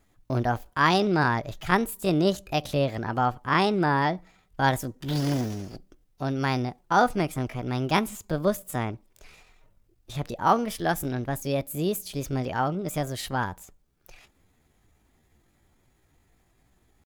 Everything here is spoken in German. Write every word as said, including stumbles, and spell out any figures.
Und auf einmal, ich kann es dir nicht erklären, aber auf einmal war das so und meine Aufmerksamkeit, mein ganzes Bewusstsein. Ich habe die Augen geschlossen und was du jetzt siehst, schließ mal die Augen, ist ja so schwarz.